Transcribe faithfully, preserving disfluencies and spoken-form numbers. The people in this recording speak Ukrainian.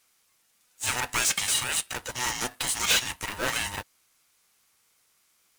Європейський Союз пропонує надто значні переваги